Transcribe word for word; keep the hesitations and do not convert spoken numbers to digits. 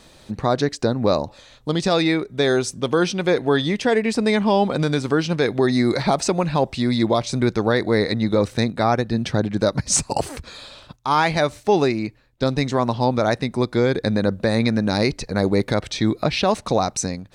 and projects done well. Let me tell you, there's the version of it where you try to do something at home, and then there's a version of it where you have someone help you, you watch them do it the right way, and you go, thank God I didn't try to do that myself. I have fully done things around the home that I think look good, and then a bang in the night, and I wake up to a shelf collapsing.